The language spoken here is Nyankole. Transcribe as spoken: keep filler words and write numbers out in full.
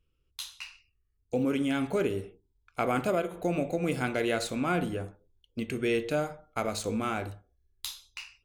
Omu runyankore abantu abarikukomoka omu ihanga rya Somalia nitubeeta abasomali.